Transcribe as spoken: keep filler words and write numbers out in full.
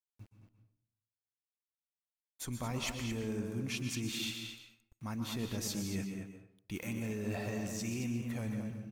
Zum Beispiel wünschen sich manche, dass sie die Engel hell sehen können